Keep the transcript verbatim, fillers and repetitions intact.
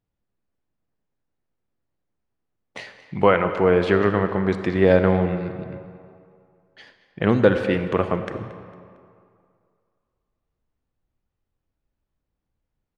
Bueno, pues yo creo que me convertiría en un, en un delfín, por ejemplo.